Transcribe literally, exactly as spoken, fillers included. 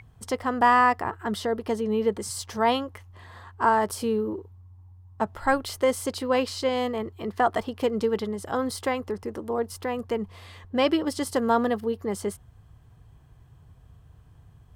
to come back. I'm sure because he needed the strength uh, to approach this situation and, and felt that he couldn't do it in his own strength or through the Lord's strength. And maybe it was just a moment of weakness. His